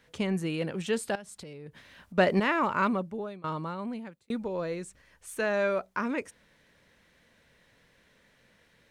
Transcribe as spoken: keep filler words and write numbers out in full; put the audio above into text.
Kenzie, and it was just us two. But now I'm a boy mom. I only have two boys, so I'm excited.